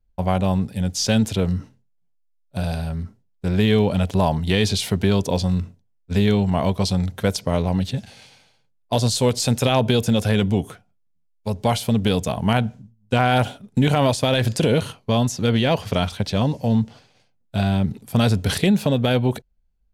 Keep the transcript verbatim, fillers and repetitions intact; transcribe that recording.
waar dan in het centrum um, de leeuw en het lam. Jezus verbeeld als een leeuw, maar ook als een kwetsbaar lammetje. Als een soort centraal beeld in dat hele boek. Wat barst van de beeldtaal. Maar daar, nu gaan we als het ware even terug. Want we hebben jou gevraagd, Gert-Jan, om um, vanuit het begin van het Bijbelboek